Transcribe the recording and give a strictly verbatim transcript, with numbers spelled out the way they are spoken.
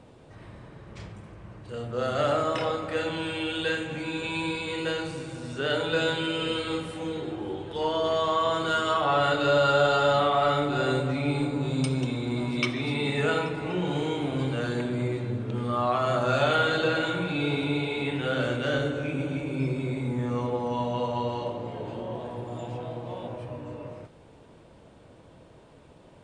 تبارك الذي نزل الفرقان على عبده ليكون للعالمين نذيرا.